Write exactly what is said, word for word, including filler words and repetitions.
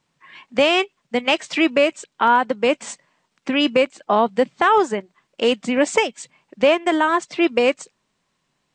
Then the next three bits are the bits, three bits of the thousand, eight zero six. Then the last three bits